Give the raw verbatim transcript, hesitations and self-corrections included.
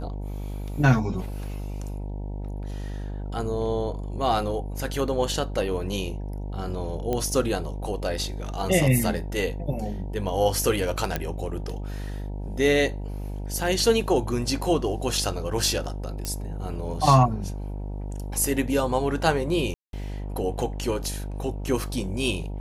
た。なるほど。あのまああの先ほどもおっしゃったように、あのオーストリアの皇太子が暗殺されて、えー、でまあオーストリアがかなり怒ると。で最初にこう軍事行動を起こしたのがロシアだったんですね。あのあセルビアを守るためにこう国境国境付近に